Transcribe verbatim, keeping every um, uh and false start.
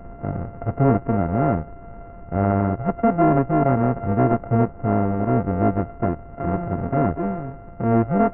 잡혀가 있더라면 어, 하차기온을 서울하면 간절기 근육통으로 이제 이어질 수가 있습니다. 이